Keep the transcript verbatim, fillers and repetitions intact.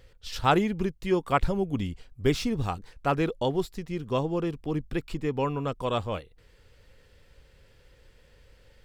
শারীরবৃত্তীয় কাঠামোগুলি বেশিরভাগ তাদের অবস্থিতির গহ্বরের পরিপ্রেক্ষিতে বর্ণনা করা হয়।